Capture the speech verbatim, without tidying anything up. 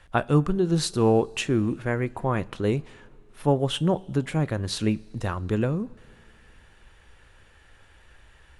I opened the door too very quietly, for was not the dragon asleep down below?